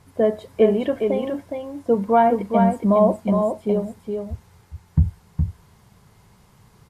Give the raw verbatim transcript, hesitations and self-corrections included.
Such a little thing, so bright and small and still.